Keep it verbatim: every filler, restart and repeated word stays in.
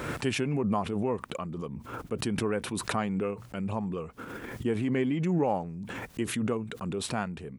Titian would not have worked under them, but Tintoret was kinder and humbler. Yet he may lead you wrong if you don't understand him.